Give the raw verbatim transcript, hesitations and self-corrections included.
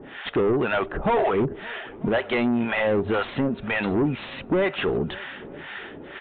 School in Ocoee. That game has uh, since been rescheduled.